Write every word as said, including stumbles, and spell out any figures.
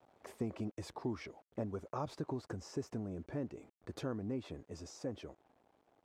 Thinking is crucial, and with obstacles consistently impending, determination is essential.